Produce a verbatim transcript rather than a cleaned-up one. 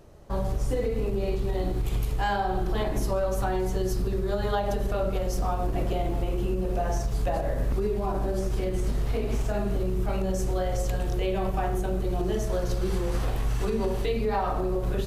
Civic engagement, um, plant and soil sciences, we really like to focus on, again, making the best better. We want those kids to pick something from this list, and if they don't find something on this list, we will, we will figure out, we will push